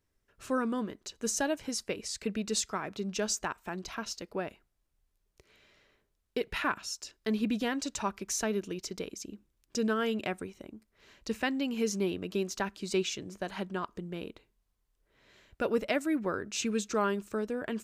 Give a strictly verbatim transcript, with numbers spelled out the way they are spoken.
For a moment, the set of his face could be described in just that fantastic way. It passed, and he began to talk excitedly to Daisy, denying everything, defending his name against accusations that had not been made. But with every word she was drawing further and